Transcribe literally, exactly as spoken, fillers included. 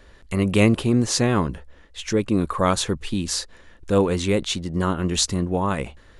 And again came the sound, striking across her peace, though as yet she did not understand why.